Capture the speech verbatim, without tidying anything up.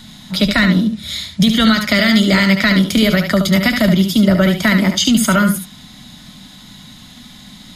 کەکانی دیپلۆماتکارانی لایەنەکانی تری ڕێککەوتنەکە کە بریتین لە بەریتانیا، چین، فەڕەنسا